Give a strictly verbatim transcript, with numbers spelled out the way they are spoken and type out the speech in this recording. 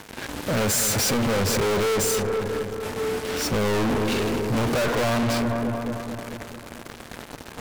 as simple as it is. So, no background.